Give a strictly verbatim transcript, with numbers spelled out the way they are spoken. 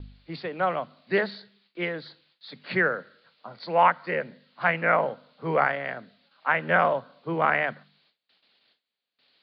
He said, no, no, this is secure. It's locked in. I know who I am. I know who I am.